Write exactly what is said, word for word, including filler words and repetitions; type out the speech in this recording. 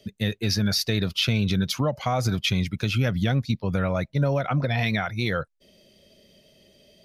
is in a state of change, and it's real positive change because you have young people that are like, you know what, I'm going to hang out here.